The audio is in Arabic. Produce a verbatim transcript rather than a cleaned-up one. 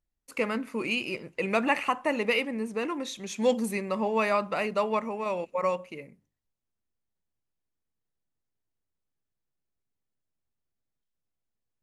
كمان فوقيه المبلغ حتى اللي باقي بالنسبة له مش مش مجزي ان هو يقعد بقى يدور هو وراك يعني.